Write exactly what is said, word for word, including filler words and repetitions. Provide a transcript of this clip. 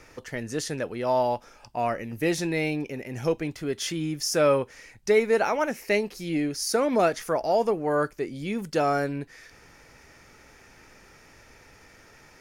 transition that we all are envisioning and, and hoping to achieve. So, David, I want to thank you so much for all the work that you've done